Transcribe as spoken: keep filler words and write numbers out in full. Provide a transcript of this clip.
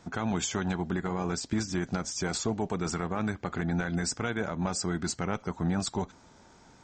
Каму сёння апублікавала спіс дзевятнаццаці асобаў, падазраваных па крымінальнай справе аб масавых беспарадках у Менску